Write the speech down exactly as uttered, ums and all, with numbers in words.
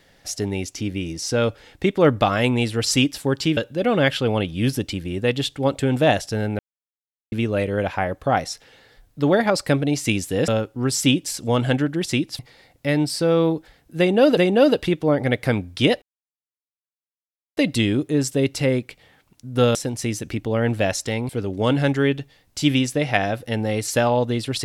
in these T Vs. So people are buying these receipts for T V, but they don't actually want to use the T V. They just want to invest, and then they're T V later at a higher price. The warehouse company sees this, uh, receipts, one hundred receipts, and so they know that they know that people aren't going to come get. What they do is they take the licenses that people are investing for the one hundred T Vs they have, and they sell these receipts